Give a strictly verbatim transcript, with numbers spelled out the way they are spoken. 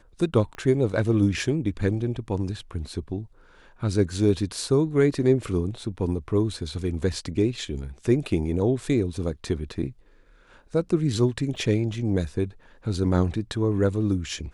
The doctrine of evolution, dependent upon this principle, has exerted so great an influence upon the process of investigation and thinking in all fields of activity, that the resulting change in method has amounted to a revolution.